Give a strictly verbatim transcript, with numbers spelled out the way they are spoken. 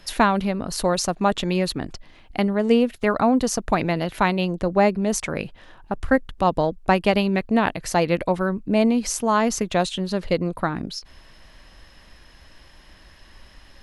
found him a source of much amusement, and relieved their own disappointment at finding the Weg mystery a pricked bubble by getting McNutt excited over many sly suggestions of hidden crimes.